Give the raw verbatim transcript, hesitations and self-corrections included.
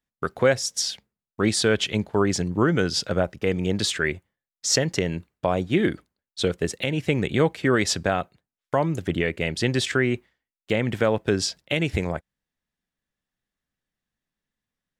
requests, research, inquiries, and rumors about the gaming industry sent in by you. So if there's anything that you're curious about from the video games industry, game developers, anything like